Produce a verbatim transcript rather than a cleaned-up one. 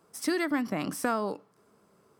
It's two different things. So